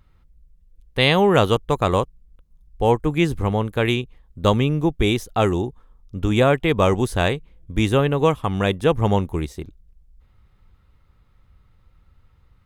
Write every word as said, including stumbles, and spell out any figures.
তেওঁৰ ৰাজত্বকালত পৰ্তুগীজ ভ্ৰমণকাৰী ডমিংগো পেইছ আৰু ডুয়াৰ্টে বাৰ্বোছাই বিজয়নগৰ সাম্ৰাজ্য ভ্ৰমণ কৰিছিল।